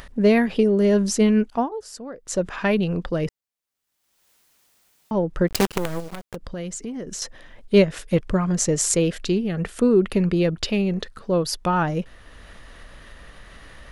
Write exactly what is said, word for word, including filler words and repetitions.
There he lives in all sorts of hiding places. All particular what the place is. If it promises safety and food can be obtained close by,